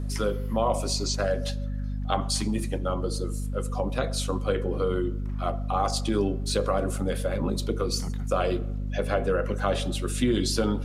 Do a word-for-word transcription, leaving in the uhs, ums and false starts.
that my office has had um, significant numbers of, of contacts from people who uh, are still separated from their families because okay. they have had their applications refused. And